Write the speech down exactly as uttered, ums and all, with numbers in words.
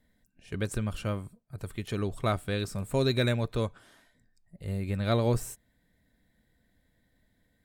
שבעצם עכשיו התפקיד שלו הוחלף והריסון פורד יגלם אותו. גנרל רוס